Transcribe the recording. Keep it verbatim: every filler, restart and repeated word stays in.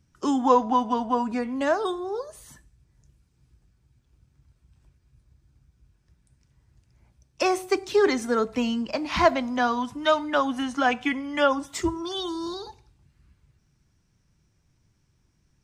Ooh, whoa, whoa, whoa, whoa, your nose. It's the cutest little thing, and heaven knows no nose is like your nose to me.